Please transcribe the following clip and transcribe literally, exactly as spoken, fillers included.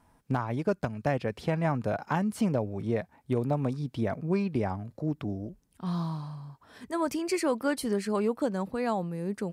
哪一个等待着天亮的安静的午夜有那么一点微凉孤独？哦，那么听这首歌曲的时候，有可能会让我们有一种